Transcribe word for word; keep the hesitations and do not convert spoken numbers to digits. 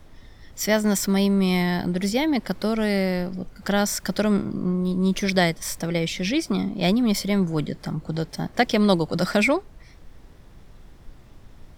связано с моими друзьями, которые вот как раз, которым не, не чужда эта составляющая жизни, и они меня все время водят там куда-то. Так я много куда хожу.